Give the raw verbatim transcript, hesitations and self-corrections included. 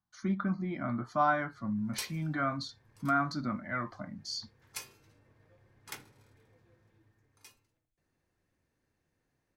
frequently under fire from machine guns mounted on airplanes.